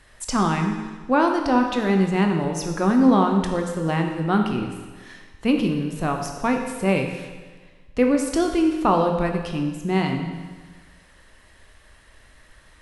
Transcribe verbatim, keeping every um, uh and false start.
time, while the doctor and his animals were going along towards the land of the monkeys, thinking themselves quite safe, they were still being followed by the king's men.